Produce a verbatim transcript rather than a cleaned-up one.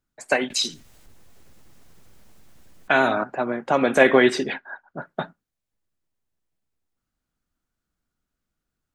在一起啊，他们他们在过一起